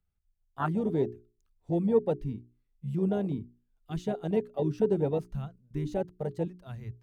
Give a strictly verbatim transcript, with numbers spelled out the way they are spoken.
Ayurveda, homeopathy, Unani अशा अनेक औषध व्यवस्था देशात प्रचलित आहेत.